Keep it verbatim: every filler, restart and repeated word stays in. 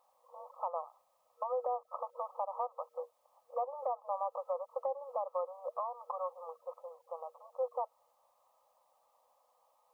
سلام، امید است خوب و سرحال باشید. در این برنامه گزارش داریم درباره آن گروه موسیقی سنتی که